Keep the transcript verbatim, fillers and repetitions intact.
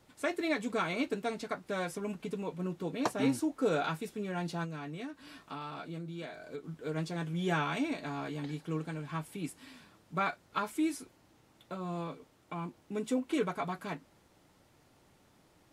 Saya teringat juga eh tentang cakap uh, sebelum kita penutup eh saya hmm. suka Hafiz punya rancangan ya uh, yang dia uh, rancangan Ria eh uh, yang dikeluarkan oleh Hafiz. Ba Hafiz uh, uh, mencongkil bakat-bakat